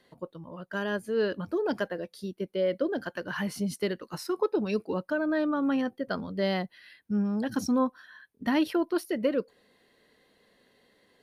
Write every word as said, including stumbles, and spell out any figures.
ことも分からず、まあ、どんな方が聞いてて、どんな方が配信してるとか、そういうこともよく分からないままやってたので、うん、なんかその代表として出る